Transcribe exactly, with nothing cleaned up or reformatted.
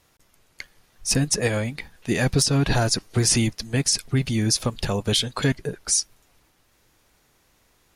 Since airing, the episode has received mixed reviews from television critics.